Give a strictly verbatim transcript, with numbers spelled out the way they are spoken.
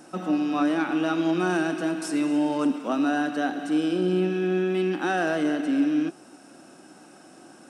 ويعلم ما تكسبون وما تأتيهم من آية